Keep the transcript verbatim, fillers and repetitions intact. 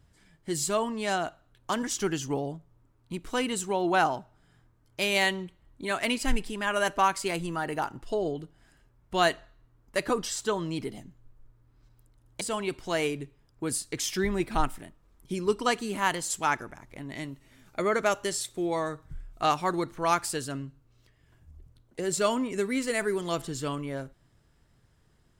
Hezonja understood his role. He played his role well. And, you know, anytime he came out of that box, yeah, he might have gotten pulled, but the coach still needed him. Hezonja played, was extremely confident. He looked like he had his swagger back. And and I wrote about this for uh, Hardwood Paroxysm. Hezonja, the reason everyone loved Hezonja